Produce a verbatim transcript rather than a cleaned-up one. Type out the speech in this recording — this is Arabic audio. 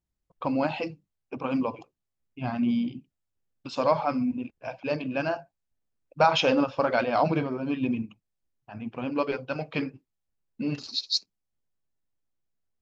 رقم واحد ابراهيم الابيض. يعني بصراحه من الافلام اللي انا بعشق ان انا اتفرج عليها، عمري ما بمل منه. يعني ابراهيم الابيض ده ممكن. مم.